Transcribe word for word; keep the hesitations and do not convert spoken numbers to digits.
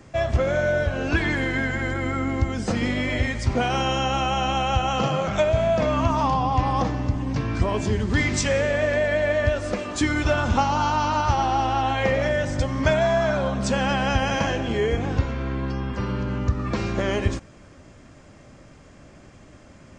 Never lose its power, oh, 'cause it reaches to the highest mountain, yeah, and it